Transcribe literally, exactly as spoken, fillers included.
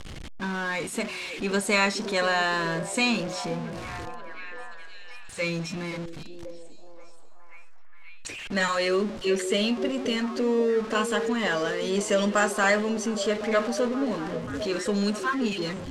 Ai, cê- e você acha que ela sente? Sente, né? Não, eu, eu sempre tento passar com ela. E se eu não passar, eu vou me sentir a pior pessoa do mundo. Porque eu sou muito família.